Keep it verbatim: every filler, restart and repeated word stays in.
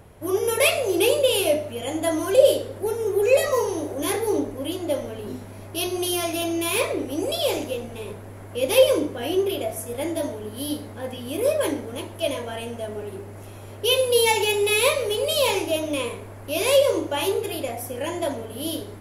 உன்னுடன் இணைந்தே பிறந்த மொழி, உன் உள்ளமும் உணர்வும் புரிந்த மொழி. எண்ணியல் என்ன மின்னியல் என்ன, எதையும் பயின்றிட சிறந்த மொழி, அது இறைவன் உனக்கென வரைந்த மொழி. எண்ணியல் என்ன மின்னியல் என்ன, எதையும் பயின்றிட சிறந்த மொழி,